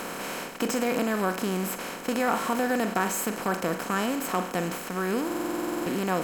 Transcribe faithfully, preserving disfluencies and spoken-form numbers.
get to their inner workings, figure out how they're going to best support their clients, help them through, you know,